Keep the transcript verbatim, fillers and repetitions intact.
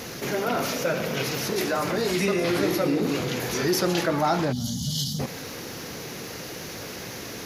Sir exam में यही सब निकलवा देना।